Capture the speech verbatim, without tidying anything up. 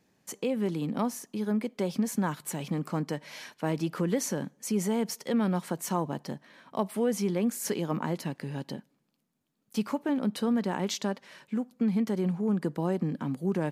Evelyn aus ihrem Gedächtnis nachzeichnen konnte, weil die Kulisse sie selbst immer noch verzauberte, obwohl sie längst zu ihrem Alltag gehörte. Die Kuppeln und Türme der Altstadt lugten hinter den hohen Gebäuden am Rudolf